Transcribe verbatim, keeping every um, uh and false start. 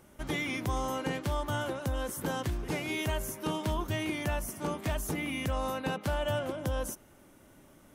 دیوانه غم هستم، غیر از تو و غیر از تو کسی را نپرست.